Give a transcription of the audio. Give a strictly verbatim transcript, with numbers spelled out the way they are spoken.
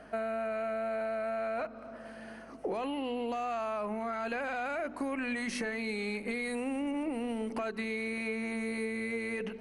والله على كل شيء قدير.